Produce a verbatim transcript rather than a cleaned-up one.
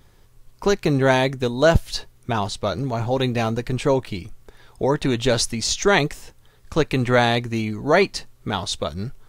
Click and drag the left mouse button while holding down the Control key. Or to adjust the strength, click and drag the right mouse button